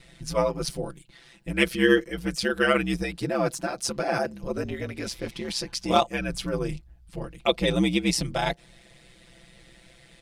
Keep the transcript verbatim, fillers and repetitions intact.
Swallow was forty. And if you're if it's your crowd and you think, you know, it's not so bad, well, then you're going to guess fifty or sixty, well, and it's really forty. Okay, let me give you some back.